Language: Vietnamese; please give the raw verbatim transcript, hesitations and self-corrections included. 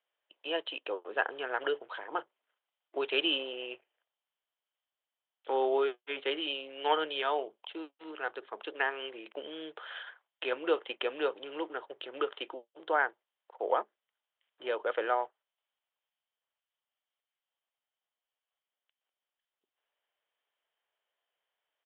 Ý là chị kiểu dạng như là làm đơn phòng khám à? Ui thế thì ôi thế thì ngon hơn nhiều chứ, làm thực phẩm chức năng thì cũng kiếm được thì kiếm được nhưng lúc nào không kiếm được thì cũng toang, khổ lắm, nhiều cái phải lo.